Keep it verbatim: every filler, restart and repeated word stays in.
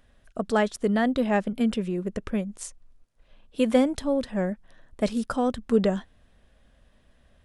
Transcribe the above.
obliged the nun to have an interview with the prince. He then told her that he called Buddha.